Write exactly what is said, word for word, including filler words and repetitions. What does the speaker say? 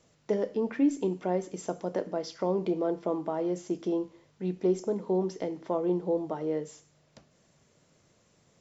The increase in price is supported by strong demand from buyers seeking replacement homes and foreign home buyers.